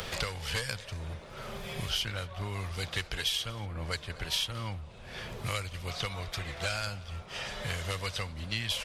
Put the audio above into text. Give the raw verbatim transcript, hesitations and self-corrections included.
está o veto, o senador vai ter pressão, não vai ter pressão, na hora de votar uma autoridade, é, vai votar um ministro.